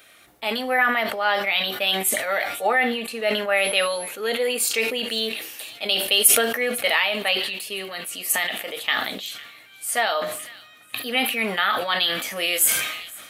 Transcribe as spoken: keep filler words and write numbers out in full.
anywhere on my blog or anything, so, or, or on YouTube anywhere. They will literally strictly be in a Facebook group that I invite you to once you sign up for the challenge. So even if you're not wanting to lose